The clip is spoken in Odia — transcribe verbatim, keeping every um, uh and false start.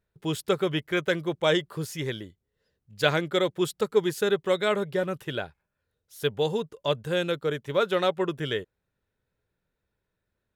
ପୁସ୍ତକ ବିକ୍ରେତାଙ୍କୁ ପାଇ ଖୁସି ହେଲି, ଯାହାଙ୍କର ପୁସ୍ତକ ବିଷୟରେ ପ୍ରଗାଢ଼ ଜ୍ଞାନ ଥିଲା। ସେ ବହୁତ ଅଧ୍ୟୟନ କରିଥିବା ଜଣାପଡ଼ୁଥିଲେ।